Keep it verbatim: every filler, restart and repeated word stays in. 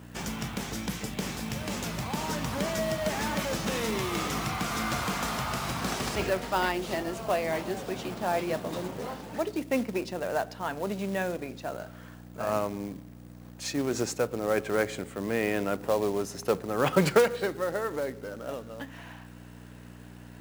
He's a fine tennis player. I just wish he'd tidy up a little bit. What did you think of each other at that time? What did you know of each other? Um, she was a step in the right direction for me, and I probably was a step in the wrong direction for her back then. I don't know.